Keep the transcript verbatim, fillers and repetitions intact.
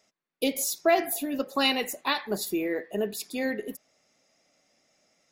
It spread through the planet's atmosphere and obscured its